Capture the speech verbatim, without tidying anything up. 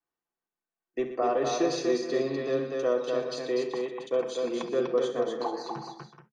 The parishes retained their church and state church legal personalities.